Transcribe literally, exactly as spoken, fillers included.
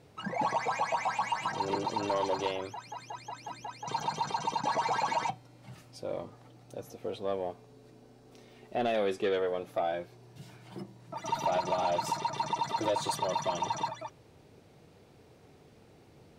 in normal game. So that's the first level. And I always give everyone five, five lives, because that's just more fun.